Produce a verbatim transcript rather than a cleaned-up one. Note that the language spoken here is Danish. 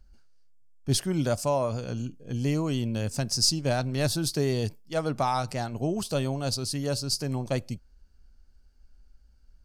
beskylde dig for at leve i en uh, fantasiverden, men jeg synes det, jeg vil bare gerne rose dig, Jonas, og sige, jeg synes det er nogle rigtig